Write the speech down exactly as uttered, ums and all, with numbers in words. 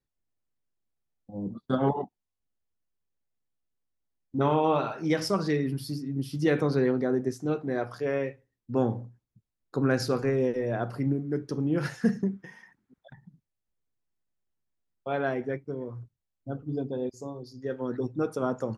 Non, non, hier soir, j'ai, je me suis, je me suis dit, attends, j'allais regarder Death Note, mais après, bon, comme la soirée a pris une autre tournure, voilà, exactement. Un plus intéressant, je me suis dit, ah bon, Death Note, ça va attendre.